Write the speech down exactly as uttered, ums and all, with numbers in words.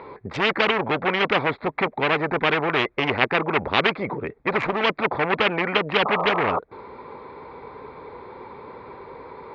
যে কারোর গোপনীয়তা হস্তক্ষেপ করা যেতে পারে বলে এই হ্যাকারগুলো ভাবে কি করে? এ তো শুধুমাত্র ক্ষমতার নির্লজ্জ অপব্যবহার।